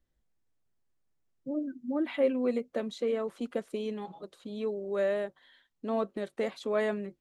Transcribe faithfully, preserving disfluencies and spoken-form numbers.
مول مول حلو للتمشية وفيه كافيه نقعد فيه ونقعد نرتاح شوية من